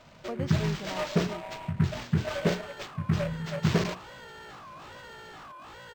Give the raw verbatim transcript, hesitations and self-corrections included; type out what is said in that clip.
For this reason, I believe